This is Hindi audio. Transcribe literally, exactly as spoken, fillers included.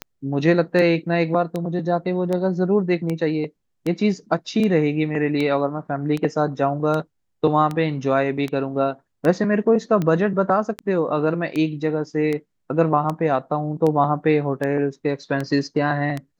मुझे लगता है एक ना एक बार तो मुझे जाके वो जगह जरूर देखनी चाहिए। ये चीज अच्छी रहेगी मेरे लिए, अगर मैं फैमिली के साथ जाऊंगा तो वहां पे एंजॉय भी करूंगा। वैसे मेरे को इसका बजट बता सकते हो, अगर मैं एक जगह से अगर वहां पे आता हूँ तो वहां पे होटल्स के एक्सपेंसेस क्या हैं,